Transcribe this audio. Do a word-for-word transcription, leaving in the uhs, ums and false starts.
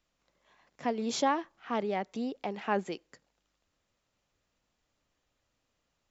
Qalisha Haryati and Haziq